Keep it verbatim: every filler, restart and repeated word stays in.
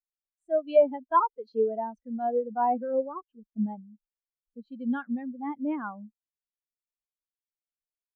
Sylvia had thought that she would ask her mother to buy her a watch with the money, but she did not remember that now.